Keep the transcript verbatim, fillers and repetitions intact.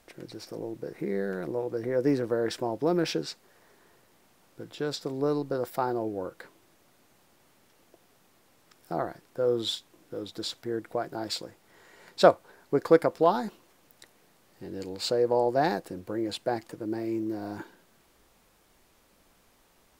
Try just a little bit here, a little bit here. These are very small blemishes, but just a little bit of final work. All right, those, those disappeared quite nicely. So we click Apply, and it'll save all that and bring us back to the main uh,